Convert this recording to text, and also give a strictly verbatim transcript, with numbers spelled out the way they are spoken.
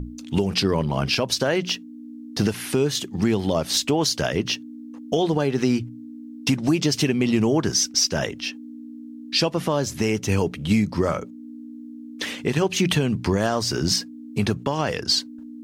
launch your online shop stage, to the first real-life store stage, all the way to the "did we just hit a million orders" stage. Shopify's there to help you grow. It helps you turn browsers into buyers